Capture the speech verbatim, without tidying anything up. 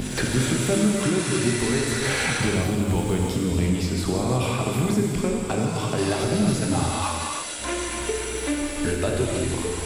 De ce fameux club des poètes de la rue de Bourgogne qui nous réunit ce soir. Vous êtes prêts? Alors, la rue nous amarre. Le bateau libre.